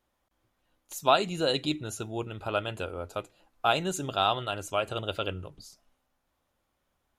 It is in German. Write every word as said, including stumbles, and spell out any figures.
Zwei dieser Ergebnisse wurden im Parlament erörtert, eines im Rahmen eines weiteren Referendums.